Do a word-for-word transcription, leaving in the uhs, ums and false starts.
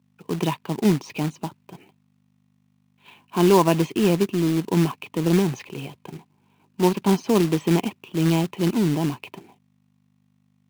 och drack av ondskans vatten. Han lovades evigt liv och makt över mänskligheten, mot att han sålde sina ättlingar till den onda makten.